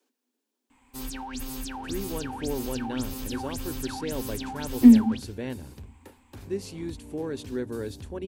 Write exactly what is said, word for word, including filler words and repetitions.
three one four one nine and is offered for sale by Travel Camp of Savannah. This used Forest River is twenty